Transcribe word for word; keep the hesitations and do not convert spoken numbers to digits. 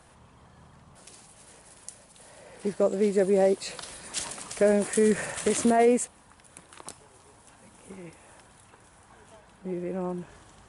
You've got the V W H going through this maze. Thank you. Moving on.